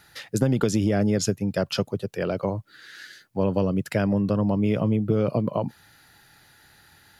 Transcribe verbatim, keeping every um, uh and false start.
ez nem igazi hiányérzet, inkább csak, hogyha tényleg a, valamit kell mondanom, ami, amiből a, a,